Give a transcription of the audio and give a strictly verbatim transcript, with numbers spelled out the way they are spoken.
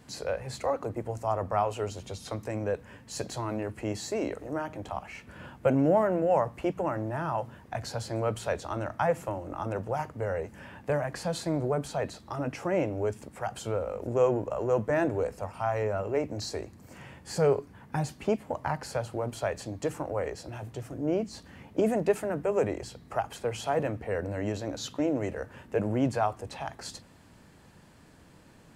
Uh, historically, people thought of browsers as just something that sits on your P C or your Macintosh. But more and more, people are now accessing websites on their iPhone, on their BlackBerry. They're accessing the websites on a train with perhaps a low, a low bandwidth or high uh, latency. So as people access websites in different ways and have different needs, even different abilities, perhaps they're sight impaired and they're using a screen reader that reads out the text.